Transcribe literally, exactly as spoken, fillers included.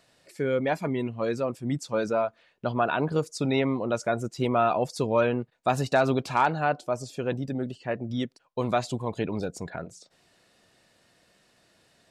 für Mehrfamilienhäuser und für Mietshäuser nochmal in Angriff zu nehmen und das ganze Thema aufzurollen, was sich da so getan hat, was es für Renditemöglichkeiten gibt und was du konkret umsetzen kannst.